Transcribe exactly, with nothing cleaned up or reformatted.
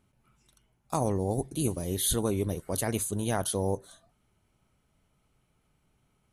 奥罗利维是位于美国加利福尼亚州